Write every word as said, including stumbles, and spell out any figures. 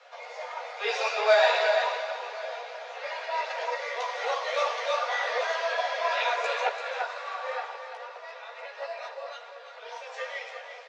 Please on the way.